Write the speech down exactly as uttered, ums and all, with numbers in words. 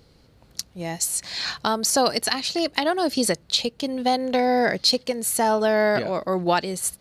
Yes. Um, so it's actually, I don't know if he's a chicken vendor or chicken seller Yeah. or, or what is